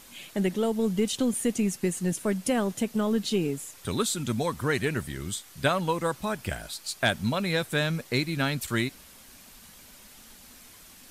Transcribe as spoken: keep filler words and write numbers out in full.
and the Global Digital Cities business for Dell Technologies. To listen to more great interviews, download our podcasts at Money F M eighty-nine point three.